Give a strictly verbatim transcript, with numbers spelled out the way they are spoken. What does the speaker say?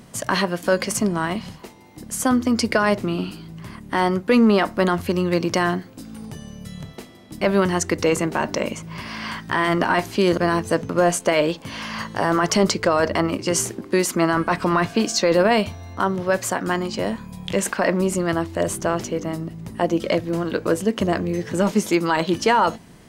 I have a focus in life, something to guide me and bring me up when I'm feeling really down. Everyone has good days and bad days, and I feel when I have the worst day, um, I turn to God and it just boosts me and I'm back on my feet straight away. I'm a website manager. It's quite amusing when I first started and I think everyone was looking at me because obviously my hijab.